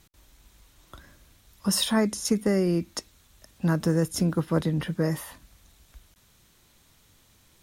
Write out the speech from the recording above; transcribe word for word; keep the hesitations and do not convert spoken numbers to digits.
Oes rhaid i ti ddweud nad oeddet ti'n gwybod unrhyw beth?